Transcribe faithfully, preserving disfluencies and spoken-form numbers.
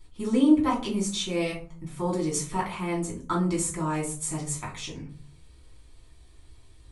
He leaned back in his chair and folded his fat hands in undisguised satisfaction.